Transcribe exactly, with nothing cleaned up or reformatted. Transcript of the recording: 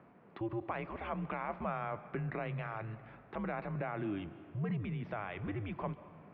ทั่วๆไปเขาทำกราฟมาเป็นรายงานธรรมดาธรรมดาเลยไม่ได้มีดีไซน์ไม่ได้มีความ